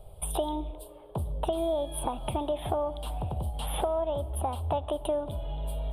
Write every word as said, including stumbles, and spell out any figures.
sixteen, three eights are twenty-four, four eights are thirty-two,